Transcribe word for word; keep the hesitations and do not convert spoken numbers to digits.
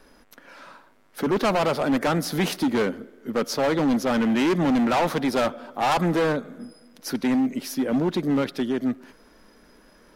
Für Luther war das eine ganz wichtige Überzeugung in seinem Leben und im Laufe dieser Abende, zu denen ich Sie ermutigen möchte, jeden